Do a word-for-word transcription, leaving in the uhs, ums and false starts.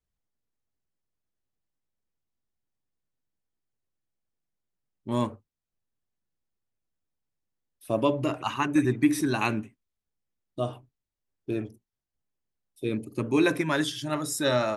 اه، فببدأ احدد البيكسل اللي عندي. صح. فهمت. فهمت. طب بقول لك ايه، معلش عشان انا بس